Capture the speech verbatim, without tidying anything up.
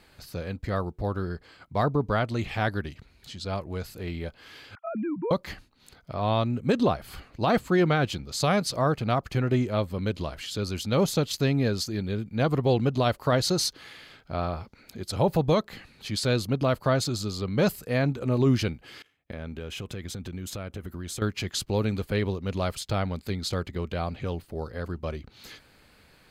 with uh, N P R reporter Barbara Bradley Haggerty. She's out with a, uh, a new book on midlife, Life Reimagined, the science, art, and opportunity of a midlife. She says there's no such thing as the inevitable midlife crisis. Uh, it's a hopeful book. She says midlife crisis is a myth and an illusion. And uh, she'll take us into new scientific research, exploding the fable that midlife is a time when things start to go downhill for everybody.